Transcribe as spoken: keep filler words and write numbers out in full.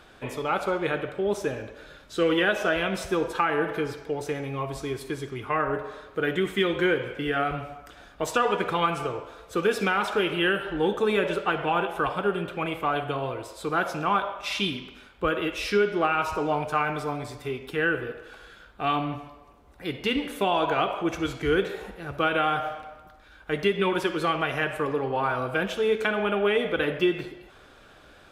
And so that's why we had to pole sand. So yes, I am still tired because pole sanding obviously is physically hard, but I do feel good. The um, I'll start with the cons though. So this mask right here, locally I just I bought it for one hundred twenty-five dollars. So that's not cheap, but it should last a long time as long as you take care of it. Um, it didn't fog up, which was good, but uh, I did notice it was on my head for a little while. Eventually it kind of went away, but I did